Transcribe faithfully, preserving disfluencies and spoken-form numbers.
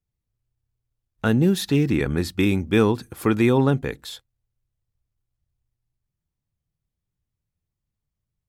A new stadium is being built for the Olympics.